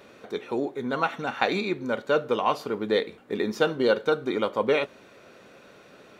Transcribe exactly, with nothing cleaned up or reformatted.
الحقوق، إنما إحنا حقيقي بنرتد لعصر بدائي. الإنسان بيرتد إلى طبيعة